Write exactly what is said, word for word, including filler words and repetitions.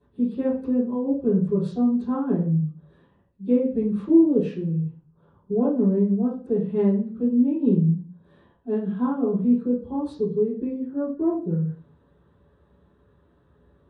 He kept them open for some time, gaping foolishly, wondering what the hen could mean, and how he could possibly be her brother.